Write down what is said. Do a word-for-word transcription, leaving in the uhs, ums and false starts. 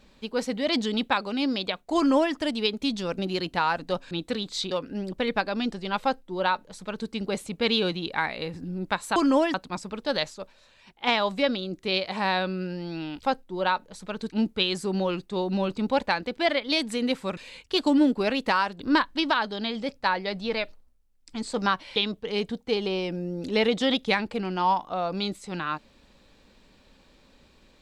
di queste due regioni pagano in media con oltre di venti giorni di ritardo. I tricci per il pagamento di una fattura, soprattutto in questi periodi, eh, in passato, con oltre, ma soprattutto adesso, è ovviamente um, fattura soprattutto un peso molto molto importante per le aziende for- che comunque in ritardo, ma vi vado nel dettaglio a dire insomma le, tutte le, le regioni che anche non ho uh, menzionato.